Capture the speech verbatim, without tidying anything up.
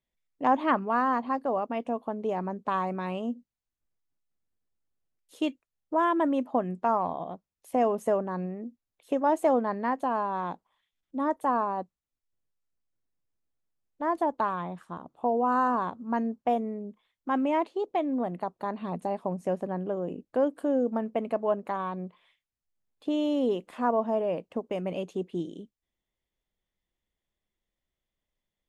แล้วถามว่าถ้าเกิดว่าไมโทคอนเดรียมันตายไหม คิดว่ามันมีผลต่อเซลล์เซลล์นั้น คิดว่าเซลล์นั้นน่าจะ น่าจะ น่าจะตายค่ะ เพราะว่ามันเป็น มันมีหน้าที่เป็นเหมือนกับการหายใจของเซลล์เซลล์นั้นเลย ก็คือมันเป็นกระบวนการที่คาร์โบไฮเดรตถูกเปลี่ยนเป็น เอ ที พี